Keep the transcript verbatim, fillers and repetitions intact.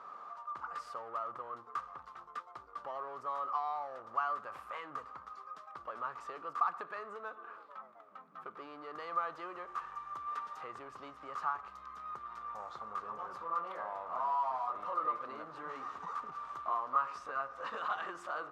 So well done. Ball rolls on. Oh, well defended by Max. Here goes back to Benzema. Fabinho, Neymar Junior Jesus leads the attack. Oh, someone's in there. What's going on here? Oh, oh pulling up an injury. Oh, Max, that, that is...